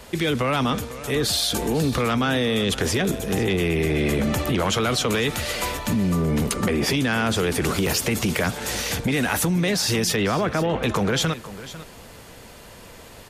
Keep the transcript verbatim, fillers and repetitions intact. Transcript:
El programa es un programa especial eh, y vamos a hablar sobre mmm, medicina, sobre cirugía estética. Miren, hace un mes se, se llevaba a cabo el Congreso